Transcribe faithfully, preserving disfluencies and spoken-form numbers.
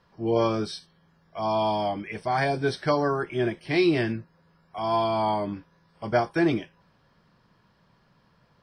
was um, if I had this color in a can, um, about thinning it.